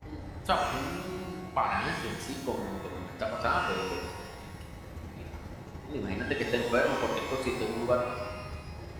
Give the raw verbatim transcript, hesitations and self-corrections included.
Ciao, parecchio, sì, con, con WhatsApp, WhatsApp eh, imagínate que esté enfermo, cualquier cosita, un lugar